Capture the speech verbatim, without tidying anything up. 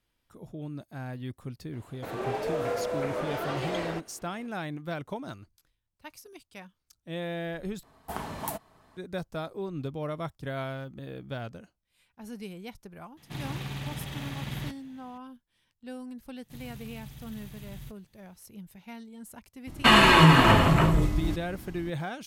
Hon är ju kulturchef och kulturskolchefen Helen Steinlein. Välkommen! Tack så mycket. Eh, hur detta underbara, vackra eh, väder? Alltså det är jättebra tycker jag. Påsken har varit fin och lugn, får lite ledighet och nu är det fullt ös inför helgens aktivitet. Och det är därför du är här.